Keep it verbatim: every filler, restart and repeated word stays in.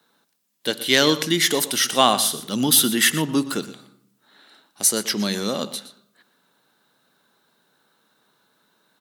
Das Geld liegt auf der Straße, da musst du dich nur bücken. Hast du das schon mal gehört?